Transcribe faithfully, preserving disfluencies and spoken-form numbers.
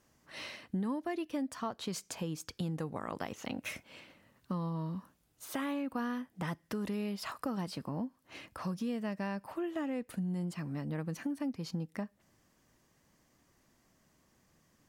Nobody can touch his taste in the world, I think. 어, 쌀과 낫또를 섞어가지고 거기에다가 콜라를 붓는 장면 여러분 상상되십니까?